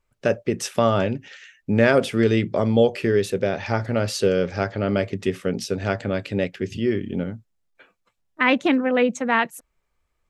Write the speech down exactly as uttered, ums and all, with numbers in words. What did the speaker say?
that bit's fine. Now it's really, I'm more curious about how can I serve, how can I make a difference, and how can I connect with you, you know? I can relate to that.